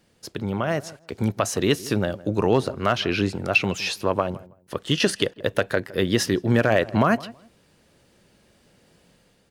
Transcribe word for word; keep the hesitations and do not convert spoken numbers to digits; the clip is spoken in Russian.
воспринимается как непосредственная угроза нашей жизни, нашему существованию. Фактически, это как если умирает мать,